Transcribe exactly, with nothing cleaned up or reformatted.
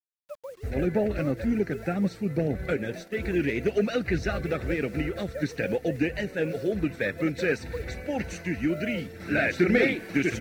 Volleybal en natuurlijk het damesvoetbal. Een uitstekende reden om elke zaterdag weer opnieuw af te stemmen op de F M honderdvijf punt zes Sportstudio drie. Luister mee! Dus